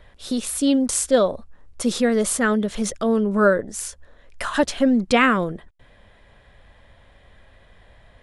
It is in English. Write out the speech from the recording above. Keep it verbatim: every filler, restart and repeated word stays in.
He seemed still to hear the sound of his own words. Cut him down!